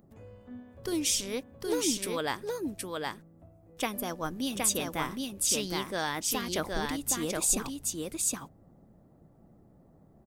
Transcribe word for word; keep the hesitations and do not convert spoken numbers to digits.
顿时愣住了，愣住了。站在我面前的是一个扎着蝴蝶结的小